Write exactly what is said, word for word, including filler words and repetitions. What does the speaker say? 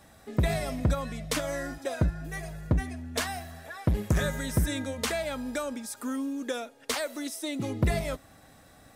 Day I'm gonna be turned up. Nigga, nigga, hey, hey. Every single day I'm gonna be screwed up. Every single day I'm